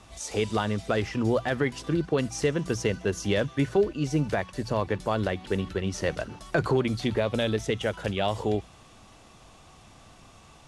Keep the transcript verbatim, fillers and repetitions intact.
Headline inflation will average three point seven percent this year before easing back to target by late twenty twenty-seven. According to Governor Lesetja Kganyago,